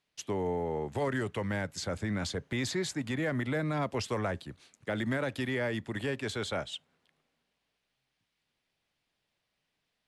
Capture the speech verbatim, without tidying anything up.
στο βόρειο τομέα της Αθήνας επίσης, την κυρία Μιλένα Αποστολάκη. Καλημέρα κυρία Υπουργέ και σε εσάς.